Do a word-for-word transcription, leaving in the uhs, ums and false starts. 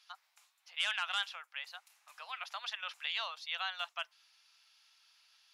Sería una gran sorpresa. Aunque bueno, estamos en los playoffs, llegan las partidas...